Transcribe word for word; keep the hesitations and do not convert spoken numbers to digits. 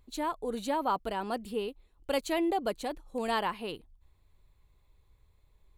च्या ऊर्जा वापरामध्ये प्रचंड बचत होणार आहे.